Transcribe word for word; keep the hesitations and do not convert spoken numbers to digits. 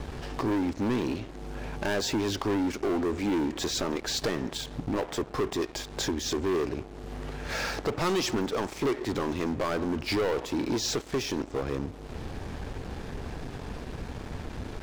grieve me, as he has grieved all of you to some extent, not to put it too severely. The punishment inflicted on him by the majority is sufficient for him.